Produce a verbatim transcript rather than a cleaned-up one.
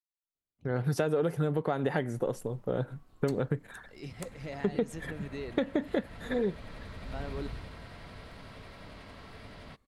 مش عايز اقول لك ان انا بكره عندي حجز ده اصلا ف تمام قوي. يعني نسيت ميتين. ما انا بقول